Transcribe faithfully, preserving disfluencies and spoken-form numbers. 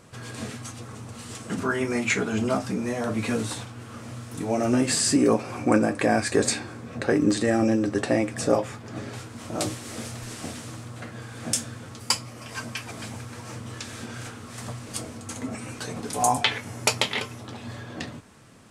debris, make sure there's nothing there, because you want a nice seal when that gasket tightens down into the tank itself. Um, take the ball.